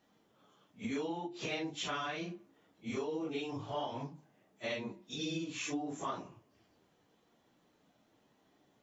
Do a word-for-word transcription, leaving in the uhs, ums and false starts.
Yu Ken Chai, Yeo Ning Hong, and Ye Shufang.